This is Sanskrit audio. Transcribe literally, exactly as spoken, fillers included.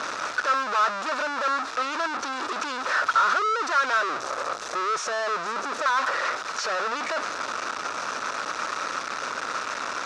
तं वाद्यवृन्दं प्रीणन्ति इति अहं न जानामि। एषा गीतिका चर्वित